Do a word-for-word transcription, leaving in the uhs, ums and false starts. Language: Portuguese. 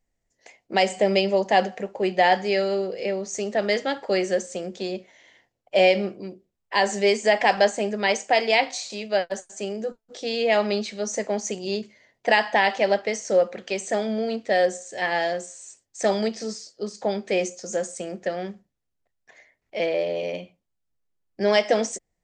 mas também voltado para o cuidado, e eu, eu sinto a mesma coisa, assim, que é, hum, às vezes acaba sendo mais paliativa, assim, do que realmente você conseguir tratar aquela pessoa, porque são muitas as, são muitos os contextos, assim, então é, não é tão